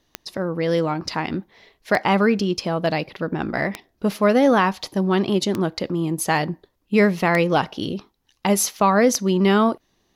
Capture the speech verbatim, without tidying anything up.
for a really long time, for every detail that I could remember. Before they left, the one agent looked at me and said, "You're very lucky. As far as we know,